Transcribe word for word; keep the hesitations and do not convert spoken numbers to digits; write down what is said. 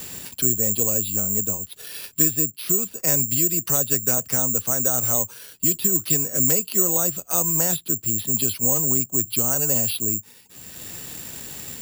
to evangelize young adults. Visit truth and beauty project dot com to find out how you too can make your life a masterpiece in just one week with John and Ashley.